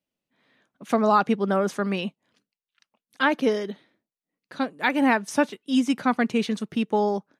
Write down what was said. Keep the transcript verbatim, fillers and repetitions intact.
from a lot of people notice from me. I could, I can have such easy confrontations with people